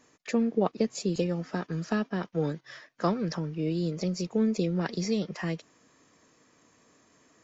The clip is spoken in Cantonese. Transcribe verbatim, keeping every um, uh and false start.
中國一詞嘅用法五花八門，講唔同語言、政治觀點或意識形態嘅